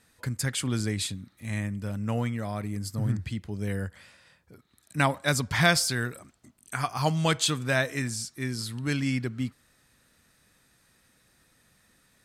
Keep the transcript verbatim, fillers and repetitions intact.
contextualization and uh, knowing your audience, knowing mm-hmm. the people there. Now, as a pastor, how, how much of that is is really to be